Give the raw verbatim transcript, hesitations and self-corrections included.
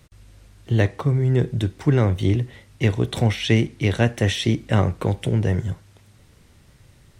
La commune de Poulainville est retranchée et rattachée à un canton d'Amiens.